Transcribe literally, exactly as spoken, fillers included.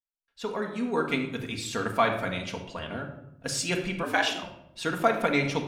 So are you working with a certified financial planner, a C F P professional? Certified financial